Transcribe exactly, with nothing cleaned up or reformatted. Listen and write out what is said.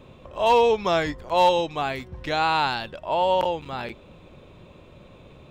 Oh my, oh my God. Oh my